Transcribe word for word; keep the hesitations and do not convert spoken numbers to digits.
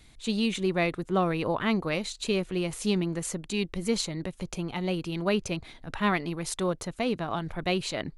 She usually rode with Laurie or Anguish, cheerfully assuming the subdued position befitting a lady-in-waiting, apparently restored to favour on probation.